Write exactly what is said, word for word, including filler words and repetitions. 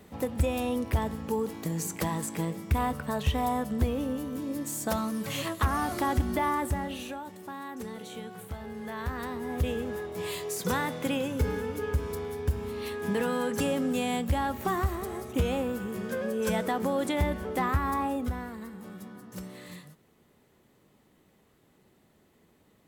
Этот день как будто сказка, как волшебный сон. А когда зажжет фонарщик фонарик, смотри, другим не говори, это будет тайна.